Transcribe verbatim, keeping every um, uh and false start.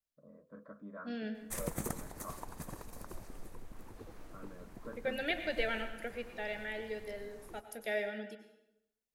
eh, per capire anche mm. come sta. Allora, secondo me potevano approfittare meglio del fatto che avevano di